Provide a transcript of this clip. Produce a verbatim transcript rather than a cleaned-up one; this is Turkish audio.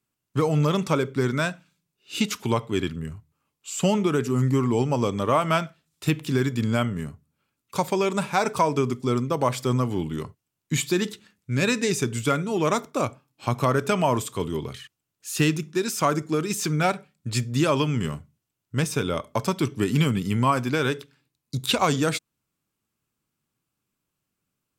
Ve onların taleplerine hiç kulak verilmiyor. Son derece öngörülü olmalarına rağmen tepkileri dinlenmiyor. Kafalarını her kaldırdıklarında başlarına vuruluyor. Üstelik neredeyse düzenli olarak da hakarete maruz kalıyorlar. Sevdikleri, saydıkları isimler ciddiye alınmıyor. Mesela Atatürk ve İnönü ima edilerek iki ay yaş